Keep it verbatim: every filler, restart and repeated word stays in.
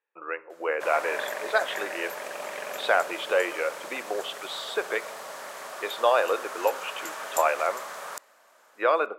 Wondering where that is. It's actually in Southeast Asia. To be more specific, it's an island. It belongs to Thailand. The island of